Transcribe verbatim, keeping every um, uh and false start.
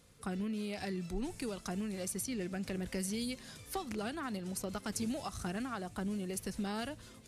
قانون البنوك والقانون الأساسي للبنك المركزي، فضلا عن المصادقة مؤخرا على قانون الاستثمار